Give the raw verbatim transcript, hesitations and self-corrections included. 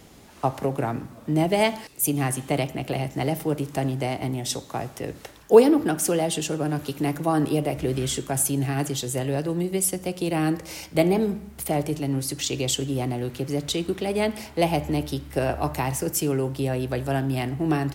A program neve, színházi tereknek lehetne lefordítani, de ennél sokkal több. Olyanoknak szól elsősorban, akiknek van érdeklődésük a színház és az előadó művészetek iránt, de nem feltétlenül szükséges, hogy ilyen előképzettségük legyen. Lehet nekik akár szociológiai, vagy valamilyen humán